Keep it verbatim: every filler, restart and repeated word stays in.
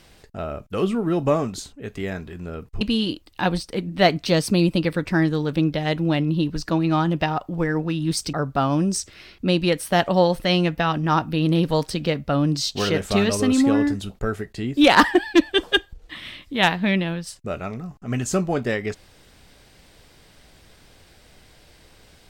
Uh, those were real bones at the end in the... Maybe I was, that just made me think of Return of the Living Dead when he was going on about where we used to get our bones. Maybe it's that whole thing about not being able to get bones where shipped to us anymore. Where they find all those skeletons with perfect teeth? Yeah. Yeah, who knows? But I don't know. I mean, at some point there, I guess...